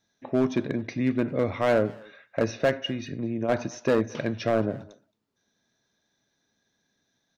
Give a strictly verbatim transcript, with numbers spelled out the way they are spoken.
headquartered in Cleveland, Ohio, has factories in the United States and China.